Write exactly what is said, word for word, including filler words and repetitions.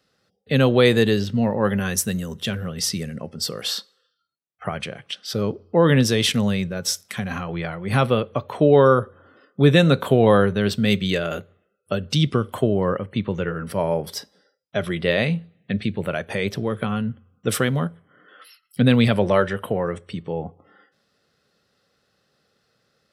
in a way that is more organized than you'll generally see in an open source project. So organizationally, that's kind of how we are. We have a, a core. Within the core, there's maybe a, a deeper core of people that are involved every day and people that I pay to work on the framework. And then we have a larger core of people